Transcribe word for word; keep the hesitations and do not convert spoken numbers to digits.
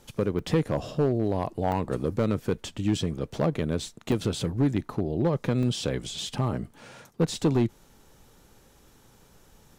but it would take a whole lot longer. The benefit to using the plugin is it gives us a really cool look and saves us time. Let's delete